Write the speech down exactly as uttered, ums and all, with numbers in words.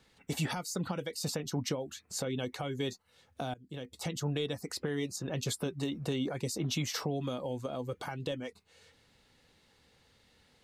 If you have some kind of existential jolt, so, you know, COVID, um, you know, potential near-death experience and, and just the, the, the, I guess, induced trauma of, of a pandemic,